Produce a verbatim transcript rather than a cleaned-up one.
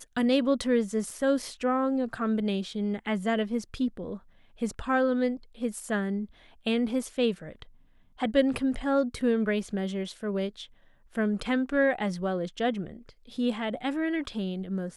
unable to resist so strong a combination as that of his people, his parliament, his son, and his favourite, had been compelled to embrace measures for which, from temper as well as judgment, he had ever entertained a most